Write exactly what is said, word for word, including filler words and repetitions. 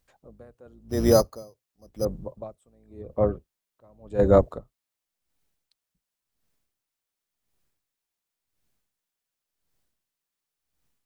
बेहतर देवी आपका मतलब ब- बात सुनेंगे और काम हो जाएगा आपका।